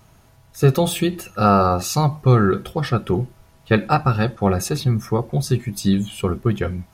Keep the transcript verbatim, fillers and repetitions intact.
C'est ensuite à Saint-Paul-Trois-Châteaux qu'elle apparaît pour la septième fois consécutive sur le podium.